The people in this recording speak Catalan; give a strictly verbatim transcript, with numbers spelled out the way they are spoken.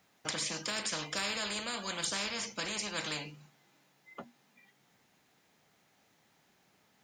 Altres ciutats: El Caire, Lima, Buenos Aires, París i Berlín.